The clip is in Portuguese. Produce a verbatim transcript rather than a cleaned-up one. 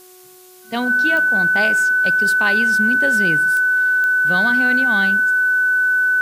Então, o que acontece é que os países, muitas vezes, vão a reuniões,